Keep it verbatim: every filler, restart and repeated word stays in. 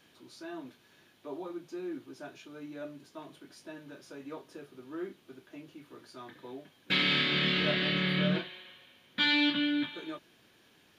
sound. But what it would do was actually um, start to extend, let's say, the octave for the root with the pinky, for example. Putting your